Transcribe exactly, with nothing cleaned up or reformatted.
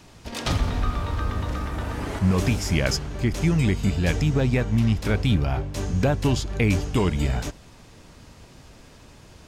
Noticias, gestión legislativa y administrativa, datos e historia.